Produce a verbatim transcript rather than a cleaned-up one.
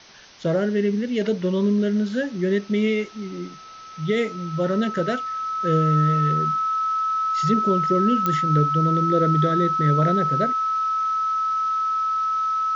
zarar verebilir ya da donanımlarınızı yönetmeye varana kadar e, sizin kontrolünüz dışında donanımlara müdahale etmeye varana kadar